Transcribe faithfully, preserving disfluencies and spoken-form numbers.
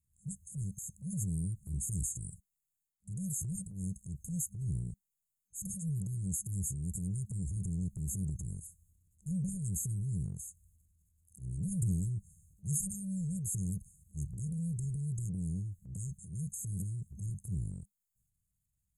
Other precisely. This network at this point, following demonstration with a local voter representative, and balancing rules. Remember, visit our website at w w w dot net city dot com.